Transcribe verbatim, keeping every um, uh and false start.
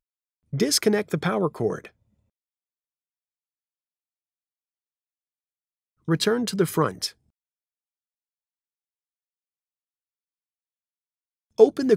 Disconnect the power cord. Return to the front. Open the